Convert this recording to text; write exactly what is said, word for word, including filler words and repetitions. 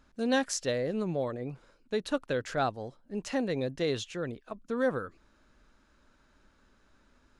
The next day, in the morning, they took their travel, intending a day's journey up the river.